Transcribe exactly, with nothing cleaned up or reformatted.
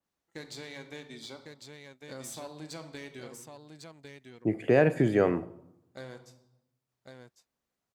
C'ye D diyeceğim. C'ye D diyeceğim. Sallayacağım D diyorum. Sallayacağım D diyorum. Nükleer füzyon mu? Evet. Evet.